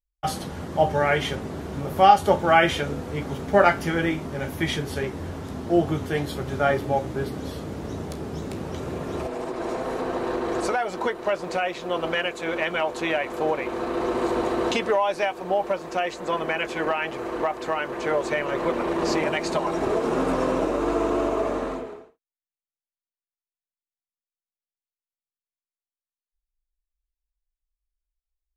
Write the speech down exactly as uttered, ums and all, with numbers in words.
fast operation. And the fast operation equals productivity and efficiency, all good things for today's modern business. So that was a quick presentation on the Manitou M L T eight forty. Keep your eyes out for more presentations on the Manitou range of rough terrain materials handling equipment. See you next time.